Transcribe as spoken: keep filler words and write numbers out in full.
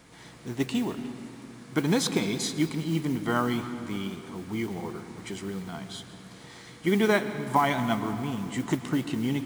the keyword. But in this case, you can even vary the wheel order, which is really nice. You can do that via a number of means. You could pre-communicate